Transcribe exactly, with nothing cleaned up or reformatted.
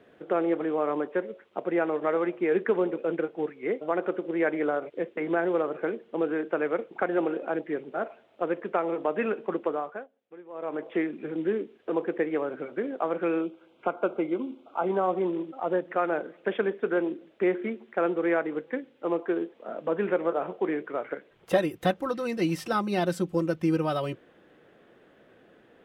பிரித்தானிய வெளிவார அமைச்சர் அப்படியான ஒரு நடவடிக்கை எடுக்க வேண்டும் என்று கூறியே வணக்கத்துக்குரிய அடிகளார் எஸ் இமானுவேல் அவர்கள் நமது தலைவர் கடிதம் அனுப்பியிருந்தார். அதற்கு தாங்கள் பதில் கொடுப்பதாக வெளிவார அமைச்சிலிருந்து நமக்கு தெரிய வருகிறது. அவர்கள் சட்டத்தையும் ஐநாவின் அதற்கான ஸ்பெஷலிஸ்டுடன் பேசி கலந்துரையாடிவிட்டு நமக்கு பதில் தருவதாக கூறியிருக்கிறார்கள். சரி, தற்பொழுது இந்த இஸ்லாமிய அரசு போன்ற தீவிரவாத அமைப்பு